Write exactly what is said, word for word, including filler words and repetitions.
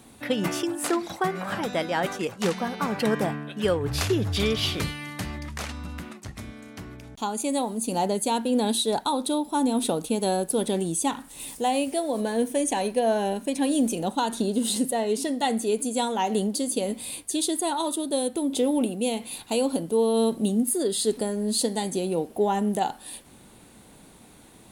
可以轻松欢快地了解有关澳洲的有趣知识。好，现在我们请来的嘉宾呢是澳洲花鸟手帖的作者李夏，来跟我们分享一个非常应景的话题，就是在圣诞节即将来临之前，其实在澳洲的动植物里面还有很多名字是跟圣诞节有关的。